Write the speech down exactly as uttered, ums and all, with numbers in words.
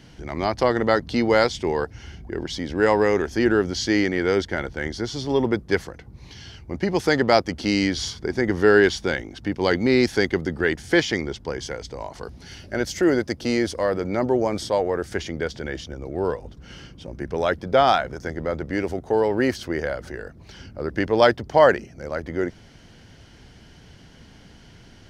And I'm not talking about Key West or the Overseas Railroad or Theater of the Sea, any of those kind of things. This is a little bit different. When people think about the Keys, they think of various things. People like me think of the great fishing this place has to offer. And it's true that the Keys are the number one saltwater fishing destination in the world. Some people like to dive. They think about the beautiful coral reefs we have here. Other people like to party. They like to go to